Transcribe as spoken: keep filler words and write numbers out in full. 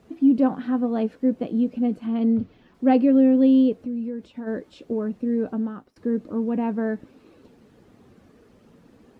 If you don't have a life group that you can attend regularly through your church or through a MOPS group or whatever,